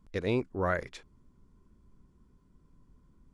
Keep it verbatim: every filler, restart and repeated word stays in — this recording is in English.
It ain't right.